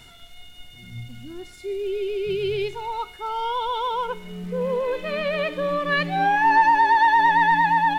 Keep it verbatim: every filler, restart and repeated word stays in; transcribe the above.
Je suis encore tout étourdi